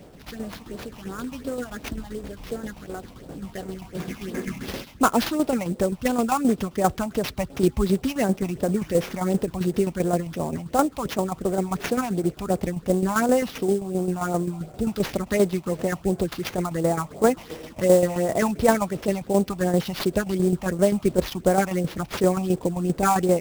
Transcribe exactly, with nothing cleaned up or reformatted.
Quindi su questo ambito la razionalizzazione ha parlato in termini positivi? Ma assolutamente, è un piano d'ambito che ha tanti aspetti positivi e anche ricadute estremamente positive per la Regione. Intanto c'è una programmazione addirittura trentennale su un um, punto strategico che è appunto il sistema delle acque, eh, è un piano che tiene conto della necessità degli interventi per superare le infrazioni comunitarie